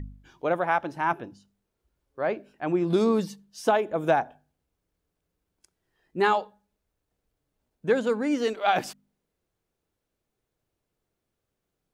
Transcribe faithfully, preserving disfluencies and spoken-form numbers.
Whatever happens, happens, right? And we lose sight of that. Now, there's a reason... Uh,